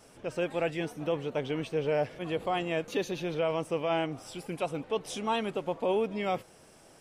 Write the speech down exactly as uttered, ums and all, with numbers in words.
Ja sobie poradziłem z tym dobrze, także myślę, że będzie fajnie. Cieszę się, że awansowałem z szóstym czasem. Podtrzymajmy to po południu, a